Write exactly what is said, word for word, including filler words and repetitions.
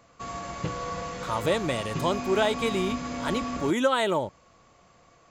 हांवें मॅरेथॉन पुराय केली आनी पयलों आयलों.